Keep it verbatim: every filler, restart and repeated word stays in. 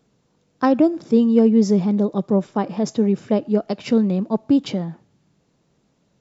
I don't think your user handle or profile has to reflect your actual name or picture